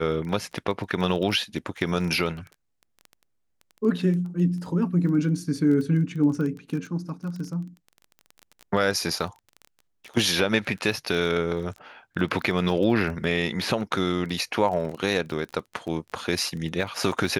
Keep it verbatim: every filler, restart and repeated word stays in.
Euh, moi, c'était pas Pokémon rouge, c'était Pokémon jaune. Ok, il était trop bien Pokémon Jaune, c'était ce- celui où tu commences avec Pikachu en starter, c'est ça? Ouais, c'est ça. Du coup, j'ai jamais pu tester euh, le Pokémon rouge, mais il me semble que l'histoire en vrai, elle doit être à peu près similaire, sauf que c'est